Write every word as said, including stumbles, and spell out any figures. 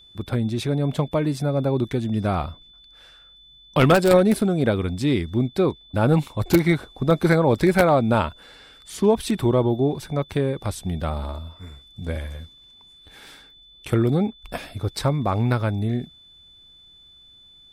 부터인지 시간이 엄청 빨리 지나간다고 느껴집니다. 얼마 전이 수능이라 그런지 문득 나는 어떻게 고등학교 생활을 어떻게 살아왔나 수없이 돌아보고 생각해 봤습니다. 음. 네. 결론은 이거 참 막 나간 일